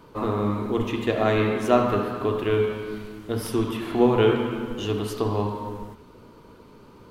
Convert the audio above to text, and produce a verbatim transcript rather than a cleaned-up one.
určite aj za tých, ktorí sú chvorí, že bez toho